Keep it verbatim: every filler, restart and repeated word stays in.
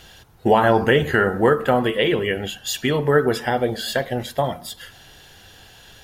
While Baker worked on the Aliens, Spielberg was having second thoughts.